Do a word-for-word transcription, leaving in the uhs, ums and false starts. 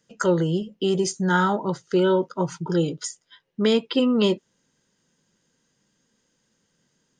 Technically, it is now a field of glyphs, making it